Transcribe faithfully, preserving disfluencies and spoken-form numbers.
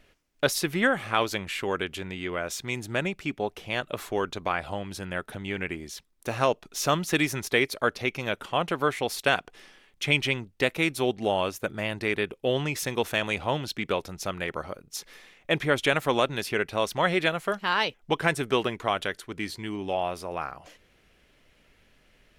A severe housing shortage in the U S means many people can't afford to buy homes in their communities. To help, some cities and states are taking a controversial step, changing decades-old laws that mandated only single-family homes be built in some neighborhoods. N P R's Jennifer Ludden is here to tell us more. Hey, Jennifer. Hi. What kinds of building projects would these new laws allow?